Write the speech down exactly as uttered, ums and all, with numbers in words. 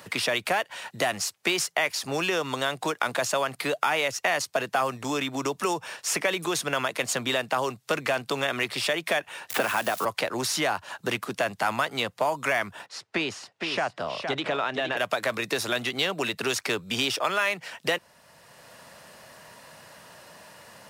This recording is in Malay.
ke syarikat, dan SpaceX mula mengangkut angkasawan ke I S S pada tahun dua ribu dua puluh sekaligus menamatkan sembilan tahun pergantungan Amerika Syarikat terhadap roket Rusia berikutan tamatnya program Space, Space Shuttle. Shuttle. Jadi kalau anda Jadi, nak dapatkan berita selanjutnya, boleh terus ke B H Online dan